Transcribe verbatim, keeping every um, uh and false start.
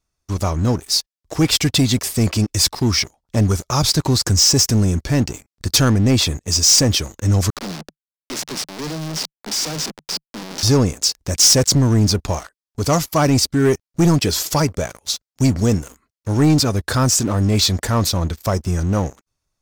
without notice. Quick strategic thinking is crucial, and with obstacles consistently impending, determination is essential in overcoming. It's this willingness, decisiveness, and resilience that sets Marines apart. With our fighting spirit, we don't just fight battles, we win them. Marines are the constant our nation counts on to fight the unknown.